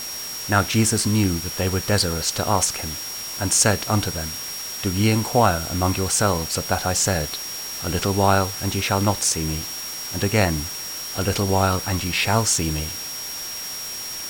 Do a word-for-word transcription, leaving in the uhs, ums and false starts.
Now Jesus knew that they were desirous to ask him, and said unto them, Do ye inquire among yourselves of that I said, A little while, and ye shall not see me, and again, A little while, and ye shall see me?